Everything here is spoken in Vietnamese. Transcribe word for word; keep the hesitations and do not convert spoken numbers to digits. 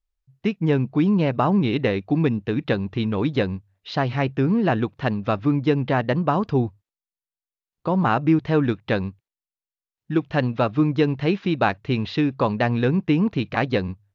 Tiết Nhân Quý nghe báo nghĩa đệ của mình tử trận thì nổi giận, sai hai tướng là Lục Thành và Vương Dân ra đánh báo thù. Có Mã Biêu theo lượt trận. Lục Thành và Vương Dân thấy Phi Bạc Thiền Sư còn đang lớn tiếng thì cả giận,